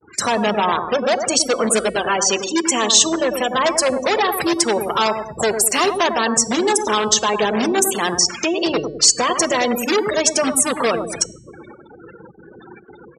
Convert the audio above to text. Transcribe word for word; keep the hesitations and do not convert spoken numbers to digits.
Träume wahr. Bewirb dich für unsere Bereiche Kita, Schule, Verwaltung oder Friedhof auf Propsteiverband Braunschweiger Land punkt de. Starte deinen Flug Richtung Zukunft.